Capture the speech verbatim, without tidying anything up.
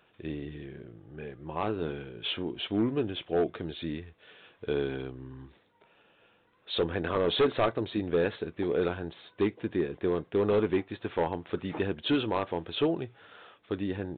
øh, med meget øh, svulmende sprog, kan man sige. Øh, som han har jo selv sagt om sin vers, at det var, eller hans digte der, det var, det var noget af det vigtigste for ham, fordi det havde betydet så meget for ham personligt, fordi han